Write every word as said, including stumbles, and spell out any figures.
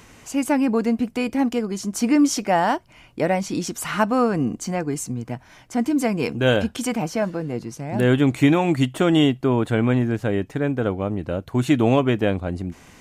세상의 모든 빅데이터 함께하고 계신 지금 시각 열한 시 이십사 분 지나고 있습니다. 전 팀장님, 네. 빅퀴즈 다시 한번 내주세요. 네, 요즘 귀농 귀촌이 또 젊은이들 사이의 트렌드라고 합니다. 도시 농업에 대한 관심.